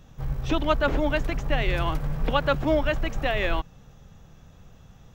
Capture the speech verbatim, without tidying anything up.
Sur droite à fond, reste extérieur. Droite à fond, reste extérieur.